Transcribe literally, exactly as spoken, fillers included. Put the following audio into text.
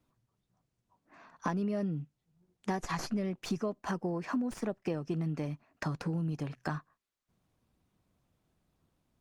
아니면 나 자신을 비겁하고 혐오스럽게 여기는데 더 도움이 될까?